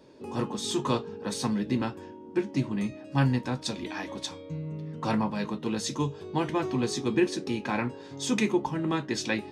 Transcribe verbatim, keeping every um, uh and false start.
घरको सुख र समृद्धिमा वृद्धि हुने मान्यता चलिआएको छ। घरमा भएको तुलसीको मठमा तुलसीको वृक्ष केही कारण सुकेको खण्डमा त्यसलाई